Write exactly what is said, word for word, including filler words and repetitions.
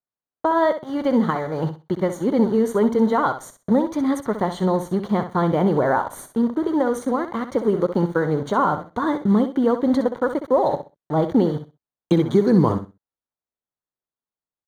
But you didn't hire me, because you didn't use LinkedIn Jobs. LinkedIn has professionals you can't find anywhere else, including those who aren't actively looking for a new job, but might be open to the perfect role, like me. In a given month,